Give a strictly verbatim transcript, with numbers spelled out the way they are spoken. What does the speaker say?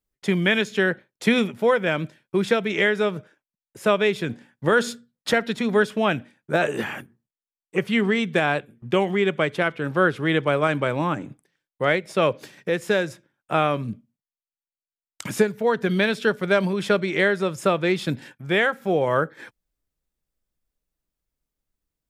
to minister to for them who shall be heirs of salvation. Verse chapter two, verse one. That if you read that, don't read it by chapter and verse. Read it by line by line, right? So it says, um, "Send forth to minister for them who shall be heirs of salvation. Therefore."